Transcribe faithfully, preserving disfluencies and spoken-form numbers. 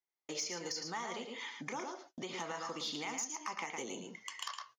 traición de su madre, Rod deja bajo vigilancia a Catelyn.